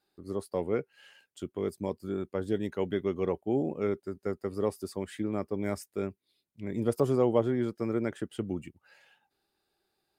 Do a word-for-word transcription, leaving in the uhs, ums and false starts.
wzrostowy, czy powiedzmy od października ubiegłego roku. Te, te, te wzrosty są silne, natomiast inwestorzy zauważyli, że ten rynek się przebudził.